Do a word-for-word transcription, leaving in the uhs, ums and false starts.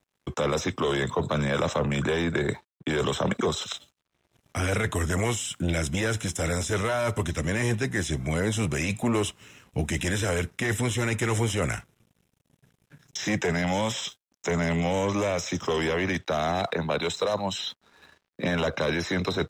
disfrutar la ciclovía en compañía de la familia y de, y de los amigos. A ver, recordemos las vías que estarán cerradas, porque también hay gente que se mueve en sus vehículos o que quiere saber qué funciona y qué no funciona. Sí, tenemos, tenemos la ciclovía habilitada en varios tramos. En la calle ciento